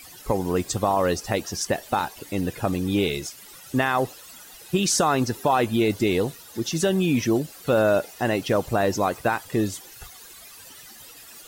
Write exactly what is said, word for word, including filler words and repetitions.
probably Tavares takes a step back in the coming years. Now, he signs a five-year deal, which is unusual for N H L players like that, because